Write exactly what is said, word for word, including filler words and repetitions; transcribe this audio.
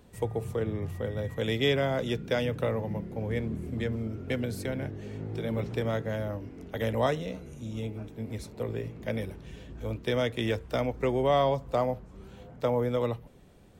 El foco fue, el, fue, la, fue la higuera y este año, claro, como, como bien, bien, bien menciona, tenemos el tema acá, acá en Ovalle y en, en el sector de Canela. Es un tema que ya estamos preocupados, estamos, estamos viendo con las